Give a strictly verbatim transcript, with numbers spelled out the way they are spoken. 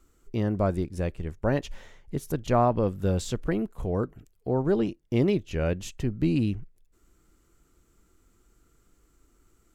in by the executive branch. It's the job of the Supreme Court, or really any judge, to be